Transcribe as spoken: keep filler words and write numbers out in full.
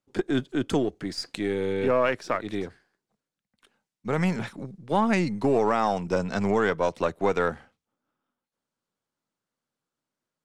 utopisk uh, ja, exakt. idé. But I mean, like, why go around and, and worry about like whether